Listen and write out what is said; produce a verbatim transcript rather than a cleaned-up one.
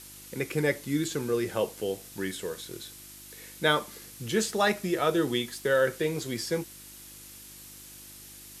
and to connect you to some really helpful resources. Now, just like the other weeks, there are things we simply